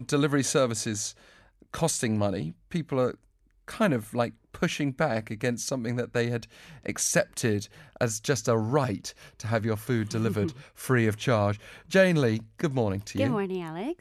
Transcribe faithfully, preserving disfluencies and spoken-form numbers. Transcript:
delivery services costing money, people are kind of like pushing back against something that they had accepted as just a right to have your food delivered free of charge. Jane Lee, good morning to you. Good morning, Alex.